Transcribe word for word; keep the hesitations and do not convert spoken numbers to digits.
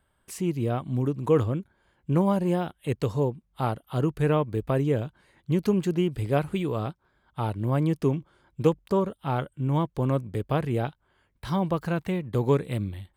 ᱥᱤ ᱨᱮᱭᱟᱜ ᱢᱩᱲᱩᱫ ᱜᱚᱲᱦᱚᱱ, ᱱᱚᱣᱟ ᱨᱮᱭᱟᱜ ᱮᱛᱚᱦᱚᱵ ᱟᱨ ᱟᱹᱨᱩᱯᱷᱮᱨᱟᱣ ᱵᱮᱯᱟᱨᱤᱭᱟᱹ ᱧᱩᱛᱩᱢ ᱡᱩᱫᱤ ᱵᱷᱮᱜᱟᱨ ᱦᱩᱭᱩᱜᱼᱟ, ᱟᱨ ᱱᱚᱣᱟ ᱧᱩᱛᱩᱢ ᱫᱚᱯᱛᱚᱨ ᱟᱨ ᱱᱚᱣᱟ ᱯᱚᱱᱚᱛ ᱵᱮᱯᱟᱨ ᱨᱮᱭᱟᱜ ᱴᱷᱟᱣ ᱵᱟᱠᱷᱨᱟᱛᱮ ᱰᱚᱜᱚᱨ ᱮᱢ ᱢᱮ ᱾